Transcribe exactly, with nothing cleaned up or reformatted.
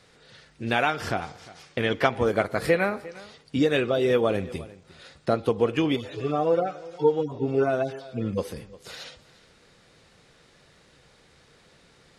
Naranja en el campo de Cartagena y en el Valle de Valentín, tanto por lluvias en una hora como acumuladas en doce.